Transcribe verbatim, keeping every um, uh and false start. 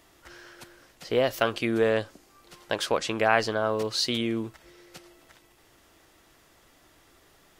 So yeah, thank you, uh, thanks for watching guys, and I will see you